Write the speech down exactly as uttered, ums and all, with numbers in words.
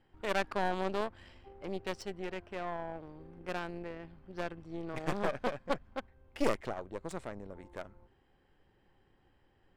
Era comodo e mi piace dire che ho un grande giardino. Chi è Claudia? Cosa fai nella vita?